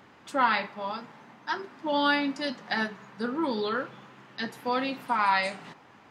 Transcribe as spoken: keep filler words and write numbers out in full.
tripod and point it at the ruler at forty-five